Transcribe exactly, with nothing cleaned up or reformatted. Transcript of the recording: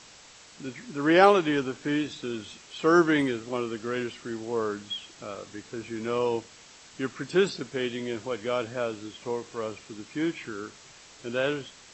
The, the reality of the feast is serving is one of the greatest rewards uh, because you know you're participating in what God has in store for us for the future, and that is